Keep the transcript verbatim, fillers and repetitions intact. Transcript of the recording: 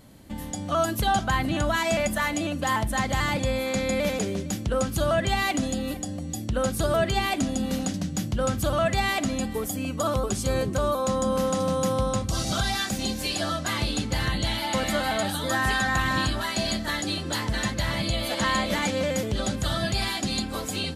ohun tí ó bá ní wáyé ta nígbà tá dáyé ló ń torí ẹni ló ń torí ẹni ló ń torí ẹni kò sí bó ṣe tó. kò tó yá sí tí ó bá ìdálẹ̀ kò tó yá sí rárá.